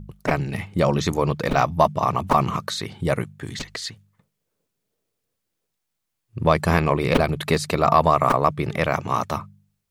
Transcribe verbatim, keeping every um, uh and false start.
tänne ja olisi voinut elää vapaana vanhaksi ja ryppyiseksi. Vaikka hän oli elänyt keskellä avaraa Lapin erämaata,